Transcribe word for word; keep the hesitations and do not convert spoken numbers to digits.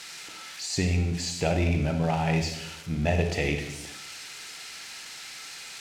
sing, study, memorize, meditate.